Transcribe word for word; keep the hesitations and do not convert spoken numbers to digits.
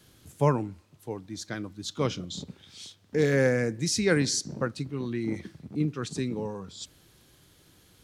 forum for this kind of discussions. Uh, this year is particularly interesting or